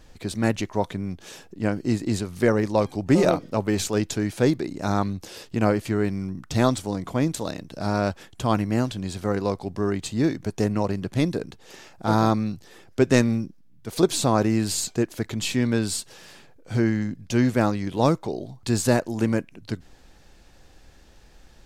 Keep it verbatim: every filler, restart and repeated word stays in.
because Magic Rock in, you know, is, is a very local beer, oh. obviously, to Phoebe. Um, you know, if you're in Townsville in Queensland, uh, Tiny Mountain is a very local brewery to you, but they're not independent. Okay. Um, but then the flip side is that for consumers who do value local, does that limit the